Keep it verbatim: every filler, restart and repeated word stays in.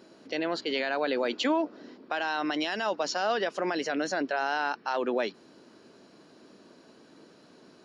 Tenemos que llegar a Gualeguaychú para mañana o pasado ya formalizar nuestra entrada a Uruguay.